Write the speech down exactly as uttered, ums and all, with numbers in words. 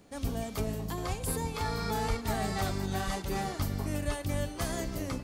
Hai sayang menanam lada kerana